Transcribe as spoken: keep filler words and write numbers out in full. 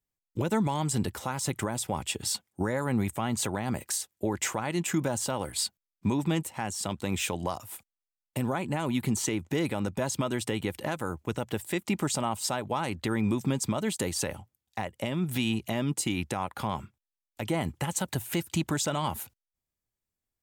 Whether mom's into classic dress watches, rare and refined ceramics, or tried and true bestsellers, Movement has something she'll love. And right now you can save big on the best Mother's Day gift ever with up to fifty percent off site-wide during Movement's Mother's Day sale at M V M T dot com. Again, that's up to fifty percent off.